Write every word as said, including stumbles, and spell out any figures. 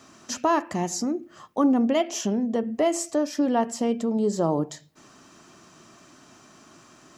Sparkassen und dem Blättchen de beste Schülerzeitung gesaut.